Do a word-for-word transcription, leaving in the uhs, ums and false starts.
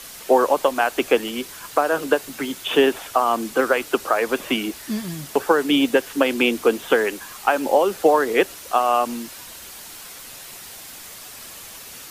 or automatically, parang that breaches um, the right to privacy. Mm-mm. So for me, that's my main concern. I'm all for it. Um,